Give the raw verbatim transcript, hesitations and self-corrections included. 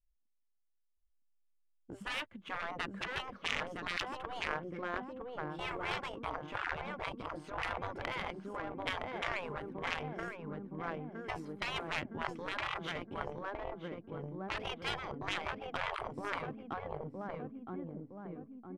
Zach joined a cooking class last week. Last week. He really enjoyed making scrambled eggs and curry with rice. Curry with rice. His favorite was lemon chicken. Lemon chicken. But he didn't like onion soup. Onion soup. Onion soup.